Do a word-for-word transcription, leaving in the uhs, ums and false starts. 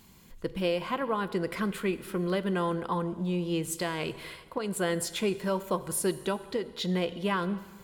The pair had arrived in the country from Lebanon on New Year's Day. Queensland's Chief Health Officer, Doctor Jeanette Young,